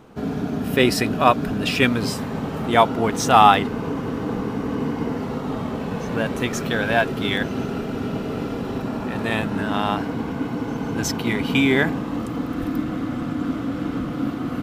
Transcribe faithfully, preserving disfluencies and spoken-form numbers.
facing up, and the shim is the outboard side. So that takes care of that gear. And then uh, this gear here